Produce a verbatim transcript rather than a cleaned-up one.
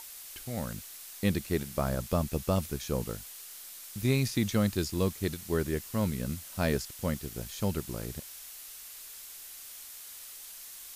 torn, indicated by a bump above the shoulder. The A C joint is located where the acromion, highest point of the shoulder blade,